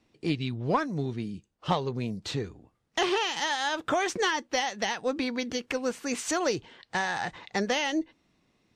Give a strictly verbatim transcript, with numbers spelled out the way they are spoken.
eighty-one movie Halloween two. Uh, of course not. That that would be ridiculously silly. Uh, and then